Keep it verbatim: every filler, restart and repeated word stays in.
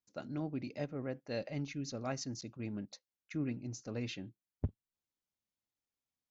that nobody ever read the end-user license agreement during installation.